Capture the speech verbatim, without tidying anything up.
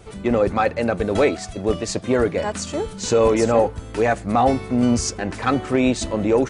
you know, it might end up in the waste. It will disappear again. That's true. So, That's you know, true. we have mountains and countries on the ocean.